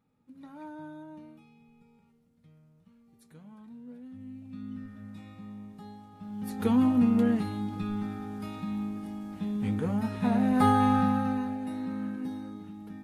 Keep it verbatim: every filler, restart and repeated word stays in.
Tonight, it's gonna rain. It's gonna rain. You're gonna have